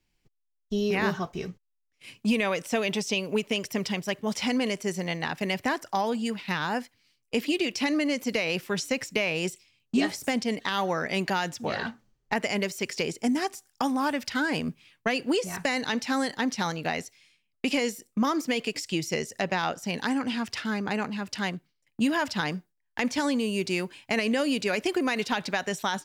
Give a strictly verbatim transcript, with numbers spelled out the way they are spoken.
He yeah. will help you. You know, it's so interesting. We think sometimes like, well, ten minutes isn't enough. And if that's all you have, if you do ten minutes a day for six days, you've yes. spent an hour in God's word yeah. at the end of six days. And that's a lot of time, right? We yeah. spend, I'm telling, I'm telling you guys, because moms make excuses about saying, I don't have time. I don't have time. You have time. I'm telling you, you do. And I know you do. I think we might've talked about this last